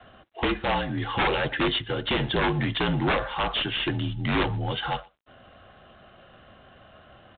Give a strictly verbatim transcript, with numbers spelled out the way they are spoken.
回发与后来崛起的建州女真努尔哈赤势力屡有摩擦。